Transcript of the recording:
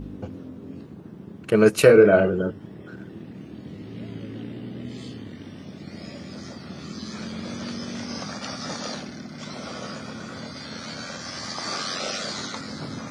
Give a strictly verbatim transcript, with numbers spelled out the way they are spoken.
Que no es chévere, la verdad.